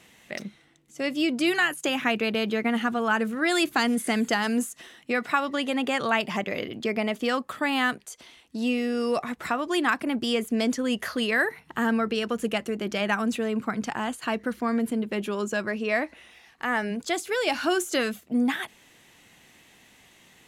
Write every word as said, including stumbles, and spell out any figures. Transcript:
Boom. So if you do not stay hydrated, you're going to have a lot of really fun symptoms. You're probably going to get lightheaded. You're going to feel cramped. You are probably not going to be as mentally clear um, or be able to get through the day. That one's really important to us, high-performance individuals over here. Um, just really a host of not